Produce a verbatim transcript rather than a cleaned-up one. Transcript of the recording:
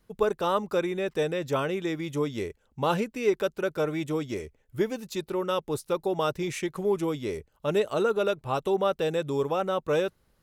ઉપર કામ કરીને તેને જાણી લેવી જોઈએ, માહિતી એકત્ર કરવી જોઈએ, વિવિધ ચિત્રોના પુસ્તકોમાંથી શીખવું જોઈએ અને અલગ અલગ ભાતોમાં તેને દોરવાના પ્રયત્